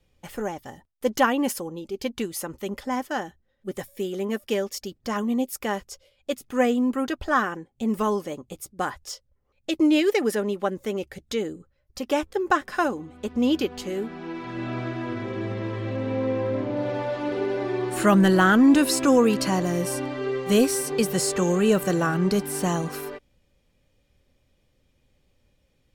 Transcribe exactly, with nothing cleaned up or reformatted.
Forever, the dinosaur needed to do something clever. With a feeling of guilt deep down in its gut, its brain brewed a plan involving its butt. It knew there was only one thing it could do. To get them back home, it needed to. From the land of storytellers, this is the story of the land itself.